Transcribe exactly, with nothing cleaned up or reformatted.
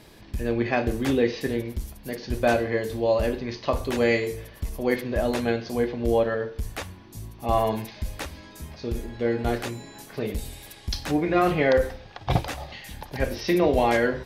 And then we have the relay sitting next to the battery here as well. Everything is tucked away, away from the elements, away from water. Um, so very nice and clean. Moving down here, we have the signal wire.